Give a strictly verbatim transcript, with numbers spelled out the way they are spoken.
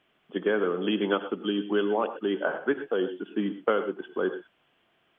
together and leading us to believe we're likely at this stage to see further displaced